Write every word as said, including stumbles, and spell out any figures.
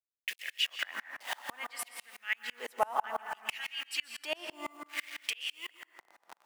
to their children. I want to just remind you as well, I'm going to be coming to Dayton. Dayton,